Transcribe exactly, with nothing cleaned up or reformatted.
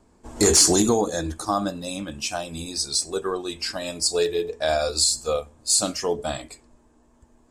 Its legal and common name in Chinese is literally translated as the "central bank".